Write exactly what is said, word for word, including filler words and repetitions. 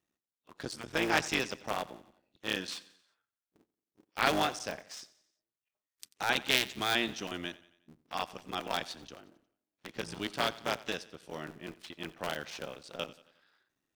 Because the thing I see as a problem is I want sex. I gauge my enjoyment off of my wife's enjoyment. Because we've talked about this before in, in, in prior shows of